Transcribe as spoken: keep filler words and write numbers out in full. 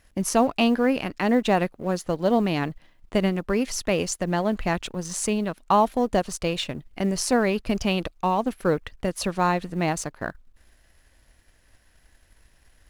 And so angry and energetic was the little man that in a brief space the melon patch was a scene of awful devastation, and the surrey contained all the fruit that survived the massacre.